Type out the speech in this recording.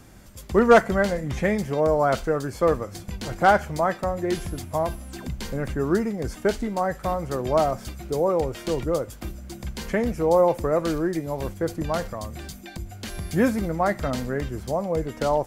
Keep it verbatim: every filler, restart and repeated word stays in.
We recommend that you change the oil after every service. Attach a micron gauge to the pump, and if your reading is fifty microns or less, the oil is still good. Change the oil for every reading over fifty microns. Using the micron gauge is one way to tell